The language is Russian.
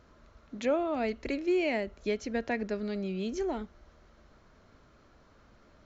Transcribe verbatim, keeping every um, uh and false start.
джой привет я тебя так давно не видела